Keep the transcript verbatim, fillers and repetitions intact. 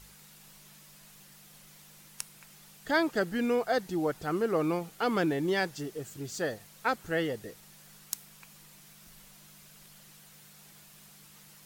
Kanka bi no edi watermelon no ama nani age efrise apre yede.